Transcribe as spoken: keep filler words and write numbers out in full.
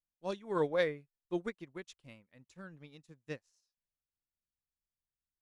While you were away, the wicked witch came and turned me into this.